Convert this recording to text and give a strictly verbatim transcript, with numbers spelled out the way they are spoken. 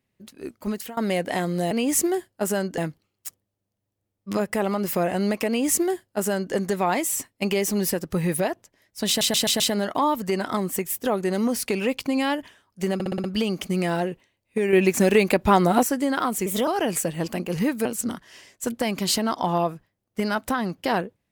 kommit fram med en mekanism, alltså en, vad kallar man det för? En mekanism, alltså en, en device, en grej som du sätter på huvudet som känner av dina ansiktsdrag, dina muskelryckningar, dina blinkningar, hur du liksom rynkar pannan, alltså dina ansiktsrörelser helt enkelt, huvudrörelserna. Så att den kan känna av dina tankar